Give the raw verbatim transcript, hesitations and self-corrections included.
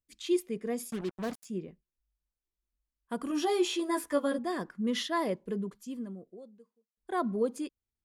в чистой красивой квартире. Окружающий нас кавардак мешает продуктивному отдыху, работе